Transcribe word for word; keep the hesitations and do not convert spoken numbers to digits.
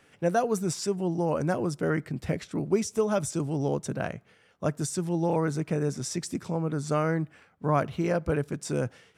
Now, that was the civil law, and that was very contextual. We still have civil law today. Like the civil law is, okay, there's a sixty kilometer zone right here, but if it's a